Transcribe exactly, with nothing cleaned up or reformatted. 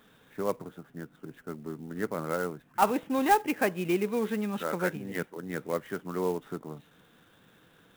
Все, вопросов нет. То есть, как бы, мне понравилось. А вы с нуля приходили или вы уже немножко так, варили? Нет, нет, вообще с нулевого цикла.